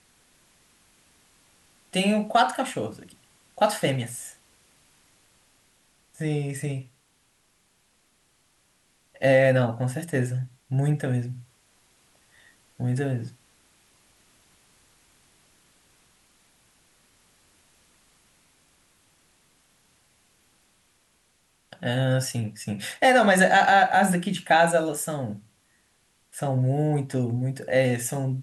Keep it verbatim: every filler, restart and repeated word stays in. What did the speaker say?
Tenho quatro cachorros aqui. Quatro fêmeas. Sim, sim. É, não, com certeza. Muita mesmo. Muita mesmo. Ah, sim, sim. É, não, mas a- a- as daqui de casa, elas são, são muito, muito, é, são